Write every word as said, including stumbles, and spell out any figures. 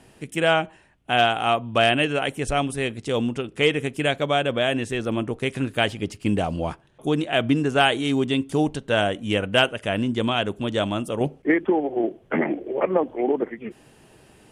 ka kira a bayanai da ake samu sai ka cewa mutum kai da ka kira ka bada bayani sai zaman to kai kanka ka shiga cikin damuwa. Ko ni abin da za a iya yi wajen kyautata yarda tsakanin jama'a da kuma jami'an tsaro? Eh to wannan tsoro da kake